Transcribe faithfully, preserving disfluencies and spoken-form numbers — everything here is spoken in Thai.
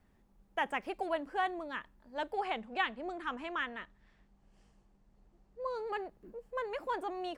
แต่จากที่กูเป็นเพื่อนมึงอะแล้วกูเห็นทุกอย่างที่มึงทำให้มันอะมึงมันมันไม่ควรจะมี